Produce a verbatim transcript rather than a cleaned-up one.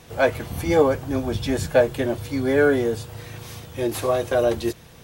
I could feel it, and it was just like in a few areas, and so I thought I'd just